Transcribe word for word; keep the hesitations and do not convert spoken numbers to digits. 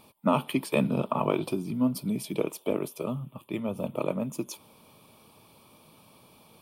Nach Kriegsende arbeitete Simon zunächst wieder als Barrister, nachdem er seinen Parlamentssitz